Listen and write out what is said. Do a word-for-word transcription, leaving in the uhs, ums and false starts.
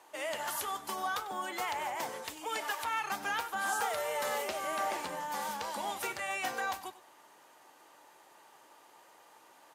Eu sou tua mulher, muita farra pra valer. Convidei até o